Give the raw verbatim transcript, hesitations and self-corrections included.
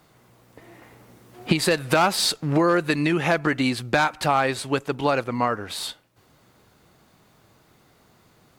He said, thus were the New Hebrides baptized with the blood of the martyrs.